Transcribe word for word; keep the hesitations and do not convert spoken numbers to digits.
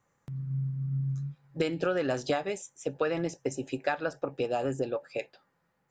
Dentro de las llaves se pueden especificar las propiedades del objeto.